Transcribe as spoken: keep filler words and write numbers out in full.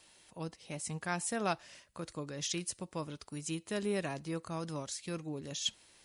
od Hesenkasela, kod koga je Šic po povratku iz Italije radio kao dvorski orguljaš.